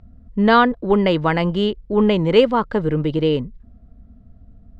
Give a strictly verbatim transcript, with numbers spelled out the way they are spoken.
நான் உன்னை வணங்கி உன்னை நிறைவாக்க விரும்புகிறேன்.